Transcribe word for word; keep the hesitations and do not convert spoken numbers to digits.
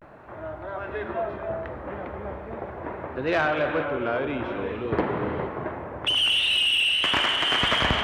Tendría que haberle puesto un ladrillo, boludo.